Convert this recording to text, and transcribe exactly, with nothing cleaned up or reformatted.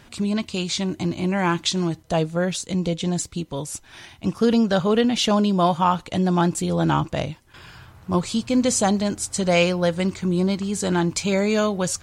communication, and interaction with diverse Indigenous peoples, including the Haudenosaunee Mohawk and the Munsee Lenape. Mohican descendants today live in communities in Ontario, Wisconsin,